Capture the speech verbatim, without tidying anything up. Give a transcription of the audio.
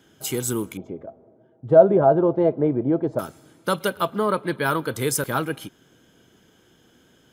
Share जरूर कीजिएगा। जल्द ही हाजिर होते हैं एक नई वीडियो के साथ, तब तक अपना और अपने प्यारों का ढेर सारा ख्याल रखिए।